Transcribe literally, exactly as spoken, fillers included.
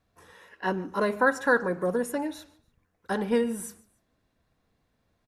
Um, and I first heard my brother sing it, and his